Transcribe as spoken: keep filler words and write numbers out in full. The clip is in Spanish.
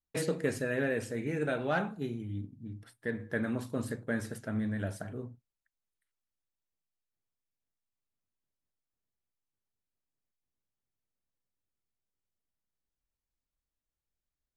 eso que se debe de seguir gradual y, y, pues, que tenemos consecuencias también en la salud.